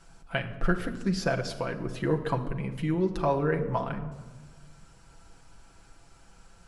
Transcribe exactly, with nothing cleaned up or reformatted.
I am perfectly satisfied with your company if you will tolerate mine.